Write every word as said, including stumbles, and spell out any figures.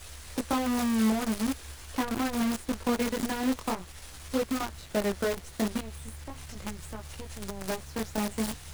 The following morning, Count Marlanx reported at nine o'clock, with much better grace than he had suspected himself capable of exercising.